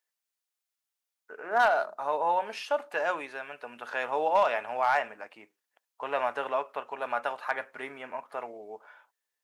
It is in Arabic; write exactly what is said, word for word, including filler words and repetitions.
لأ، هو هو مش شرط أوي زي ما أنت متخيّل، هو آه، يعني هو عامل أكيد، كل ما هتغلى أكتر كل ما هتاخد حاجة premium أكتر و